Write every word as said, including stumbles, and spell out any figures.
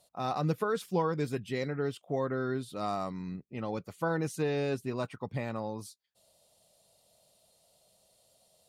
Uh, on the first floor, there's a janitor's quarters, um, you know, with the furnaces, the electrical panels.